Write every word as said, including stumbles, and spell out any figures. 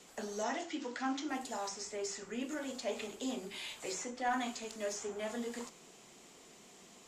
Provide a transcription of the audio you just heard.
A lot of people come to my classes, they're cerebrally taken in, they sit down and take notes, they never look at